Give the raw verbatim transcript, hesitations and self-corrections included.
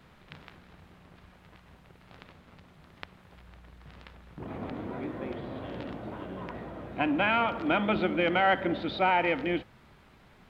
And now, members of the American Society of News.